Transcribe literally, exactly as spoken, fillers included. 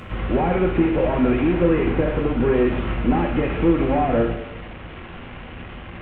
Why do the people on the easily accessible bridge not get food and water